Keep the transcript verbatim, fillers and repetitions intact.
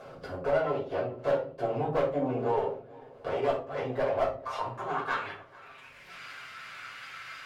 దుర్గాలో ఎంత తుమ్ము పట్టి ఉందో, పైగా భయంకరంగా కంపు కొడుతుంది.